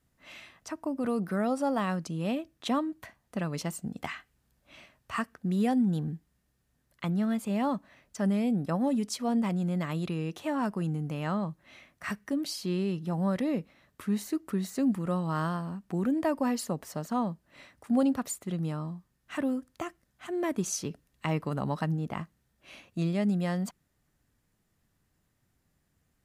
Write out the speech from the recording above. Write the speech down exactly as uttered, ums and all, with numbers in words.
첫 곡으로 Girls Aloud의 Jump 들어보셨습니다. 박미연님, 안녕하세요. 저는 영어 유치원 다니는 아이를 케어하고 있는데요. 가끔씩 영어를 불쑥불쑥 물어와 모른다고 할 수 없어서 굿모닝 팝스 들으며 하루 딱 한마디씩 알고 넘어갑니다. 일 년이면